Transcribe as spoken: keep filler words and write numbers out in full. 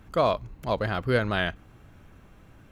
ก็ออกไปหาเพื่อนมา